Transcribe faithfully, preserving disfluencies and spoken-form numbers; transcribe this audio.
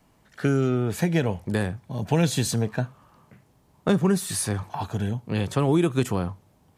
그 세계로 네. 어, 보낼 수 있습니까? 네, 보낼 수 있어요. 아, 그래요? 네, 저는 오히려 그게 좋아요.